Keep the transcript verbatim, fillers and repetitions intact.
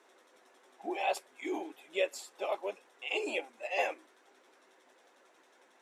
Who asked you to get stuck with any of them?